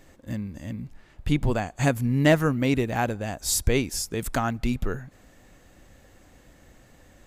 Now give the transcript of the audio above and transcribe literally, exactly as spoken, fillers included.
and and people that have never made it out of that space. They've gone deeper.